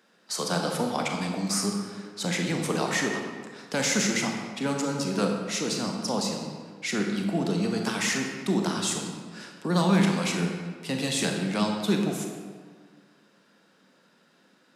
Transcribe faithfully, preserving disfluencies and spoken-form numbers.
所在的风华唱片公司算是应付了事了。但事实上，这张专辑的摄像造型是已故的一位大师杜达雄，不知道为什么是偏偏选了一张最不符